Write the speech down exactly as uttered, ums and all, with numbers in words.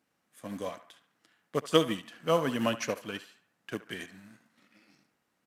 von Gott. Tot zo vidt. Wel wil je gemeinschaftlich zu beten.